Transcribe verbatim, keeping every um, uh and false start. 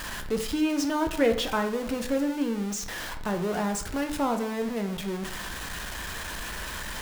If he is not rich, I will give her the means. I will ask my father and Andrew.